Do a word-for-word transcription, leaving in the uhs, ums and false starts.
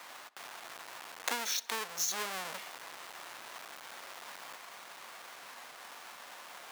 Ты что делаешь?